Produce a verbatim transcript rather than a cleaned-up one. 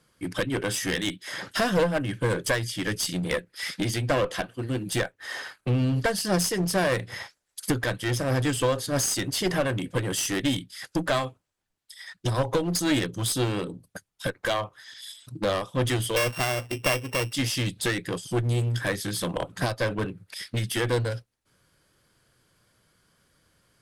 女朋友的学历，他和他女朋友在一起了几年，已经到了谈婚论嫁。嗯，但是他现在就感觉上，他就说他嫌弃他的女朋友学历不高，然后工资也不是很高，然后就说他该不该继续这个婚姻还是什么？他在问，你觉得呢？